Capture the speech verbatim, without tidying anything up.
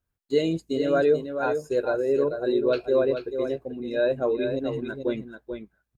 James tiene varios aserraderos, al igual que varias pequeñas comunidades aborígenes en la cuenca.